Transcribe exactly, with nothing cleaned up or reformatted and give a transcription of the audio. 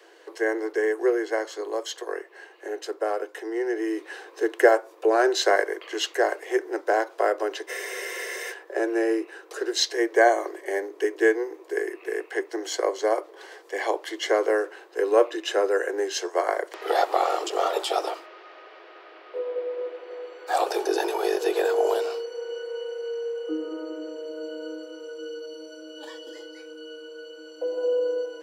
At the end of the day, it really is actually a love story, and it's about a community that got blindsided, just got hit in the back by a bunch of and they could have stayed down, and they didn't. They, they picked themselves up, they helped each other, they loved each other, and they survived. Wrap our arms around each other. I don't think there's any way that they can ever win.